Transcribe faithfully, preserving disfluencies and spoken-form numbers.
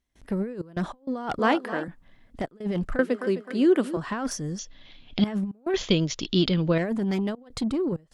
Karoo and a whole lot like her that live in perfectly beautiful houses and have more things to eat and wear than they know what to do with.